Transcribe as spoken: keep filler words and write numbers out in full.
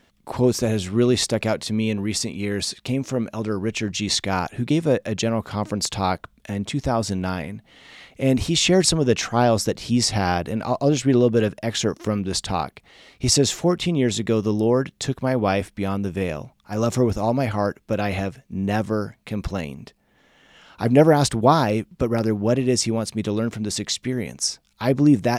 quotes that has really stuck out to me in recent years came from Elder Richard G. Scott, who gave a, a general conference talk in two thousand nine. And he shared some of the trials that he's had. And I'll, I'll just read a little bit of excerpt from this talk. He says, fourteen years ago, the Lord took my wife beyond the veil. I love her with all my heart, but I have never complained. I've never asked why, but rather what it is he wants me to learn from this experience. I believe that